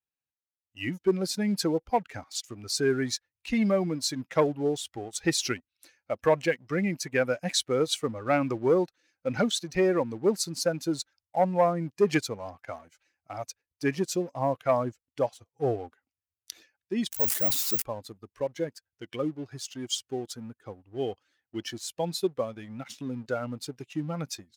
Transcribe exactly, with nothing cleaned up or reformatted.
You've been listening to a podcast from the series Key Moments in Cold War Sports History, a project bringing together experts from around the world and hosted here on the Wilson Centre's online digital archive at digital archive dot org. These podcasts are part of the project The Global History of Sport in the Cold War, which is sponsored by the National Endowment of the Humanities.